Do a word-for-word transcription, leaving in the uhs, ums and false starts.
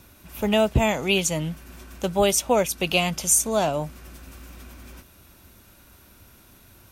For no apparent reason, the boy's horse began to slow.